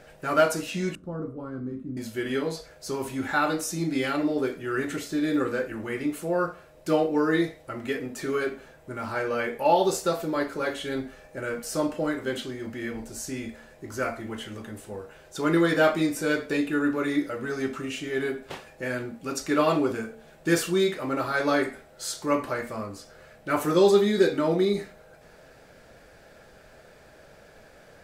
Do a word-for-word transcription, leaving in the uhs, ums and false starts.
Now that's a huge part of why I'm making these videos. So if you haven't seen the animal that you're interested in or that you're waiting for, don't worry, I'm getting to it. I'm gonna highlight all the stuff in my collection, and at some point eventually you'll be able to see exactly what you're looking for. So anyway, that being said, thank you everybody, I really appreciate it, and let's get on with it. This week I'm gonna highlight scrub pythons. Now for those of you that know me,